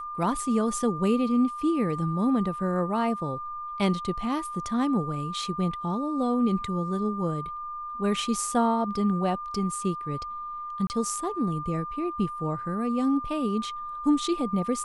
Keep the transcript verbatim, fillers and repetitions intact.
Graciosa waited in fear the moment of her arrival, and to pass the time away she went all alone into a little wood, where she sobbed and wept in secret, until suddenly there appeared before her a young page whom she had never